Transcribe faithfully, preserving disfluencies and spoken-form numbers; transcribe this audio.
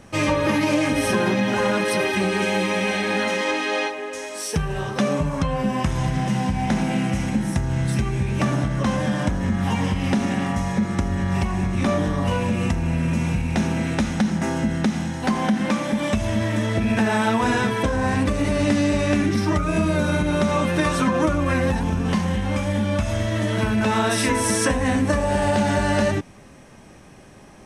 Just say that